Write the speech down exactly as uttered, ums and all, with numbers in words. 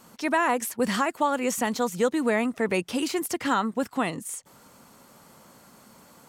your bags with high-quality essentials you'll be wearing for vacations to come with Quince.